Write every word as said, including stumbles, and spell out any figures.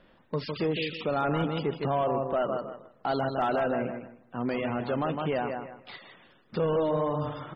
उसके शुक्राने के तौर पर अल्लाह ताला ने हमें यहाँ जमा किया। तो